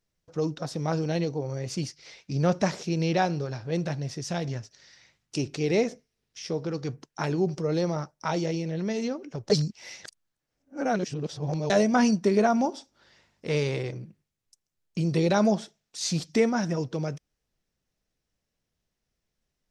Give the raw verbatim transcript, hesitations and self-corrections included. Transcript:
producto hace más de un año, como me decís, y no estás generando las ventas necesarias que querés, yo creo que algún problema hay ahí en el medio. Y además integramos, eh, integramos sistemas de automatización